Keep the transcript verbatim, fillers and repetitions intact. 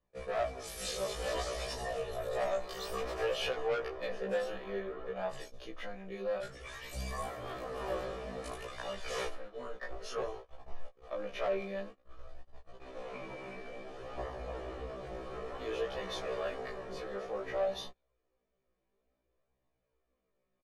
It should work. If it doesn't, you're gonna have to keep trying to do that. Like if it work, so I'm gonna try again. Usually takes me like three or four tries.